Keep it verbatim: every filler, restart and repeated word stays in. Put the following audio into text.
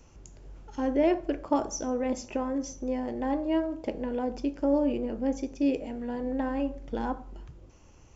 Are There Food Courts Or restaurants near Nanyang Technological University Alumni Club?